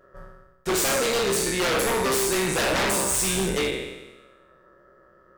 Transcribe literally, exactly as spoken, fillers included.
There's something in this video, it's one of those things that once it's seen, it